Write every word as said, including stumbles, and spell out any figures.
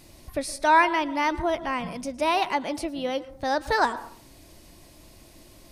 for Star ninety-nine point nine, and today I'm interviewing Philip Philip.